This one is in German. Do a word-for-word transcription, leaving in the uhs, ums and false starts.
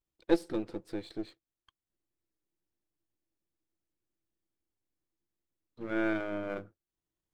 Estland tatsächlich. Äh,